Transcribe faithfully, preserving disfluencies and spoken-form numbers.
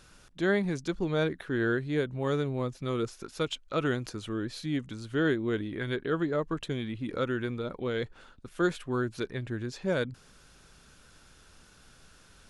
During his diplomatic career, he had more than once noticed that such utterances were received as very witty, and at every opportunity he uttered in that way the first words that entered his head.